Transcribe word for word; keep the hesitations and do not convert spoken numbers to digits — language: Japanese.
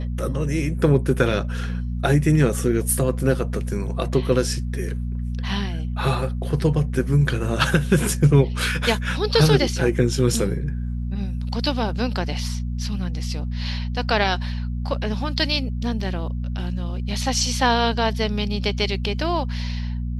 たのにと思ってたら、相手にはそれが伝わってなかったっていうのを後から知って、はい。ああ、言葉って文化だっていうのを、いや、本当そうですよ。体感しましたね。うん。うん。言葉は文化です。そうなんですよ。だから、こ本当に、なんだろう、あの、優しさが前面に出てるけど、